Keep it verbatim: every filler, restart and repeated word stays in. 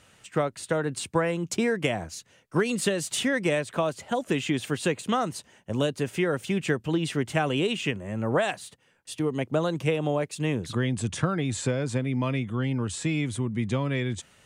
truck started spraying tear gas. Green says tear gas caused health issues for six months and led to fear of future police retaliation and arrest. Stuart McMillan, K M O X News. Green's attorney says any money Green receives would be donated